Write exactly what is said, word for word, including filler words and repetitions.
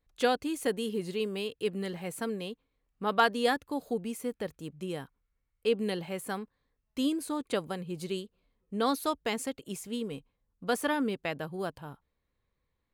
چوتھی صدی ہجری میں ابن الہیثم نے مبادیات کو خوبی سے ترتیب دیا ابن الہیثم تین سو چون ہجری نو سو پینسٹھ عیسوی میں بصرہ میں پیدا ہوا تھا۔